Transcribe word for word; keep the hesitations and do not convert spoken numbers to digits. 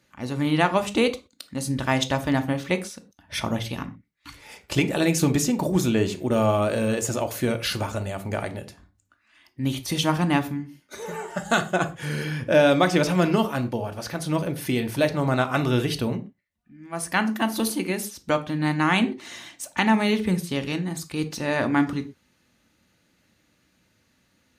Also wenn ihr darauf steht, das sind drei Staffeln auf Netflix, schaut euch die an. Klingt allerdings so ein bisschen gruselig, oder äh, ist das auch für schwache Nerven geeignet? Nichts für schwache Nerven. äh, Maxi, was haben wir noch an Bord? Was kannst du noch empfehlen? Vielleicht noch mal eine andere Richtung? Was ganz, ganz lustig ist, Brooklyn Nine-Nine, ist einer meiner Lieblingsserien. Es geht äh, um einen Poli-